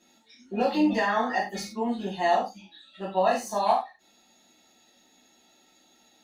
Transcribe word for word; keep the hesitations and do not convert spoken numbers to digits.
Looking down at the spoon he held, the boy saw